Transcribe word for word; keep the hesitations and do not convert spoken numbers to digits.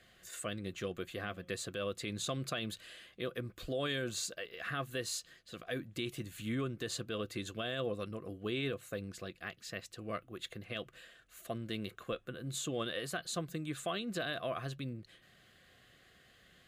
finding a job if you have a disability. And sometimes, you know, employers have this sort of outdated view on disability as well, or they're not aware of things like access to work, which can help funding equipment and so on. Is that something you find, or has been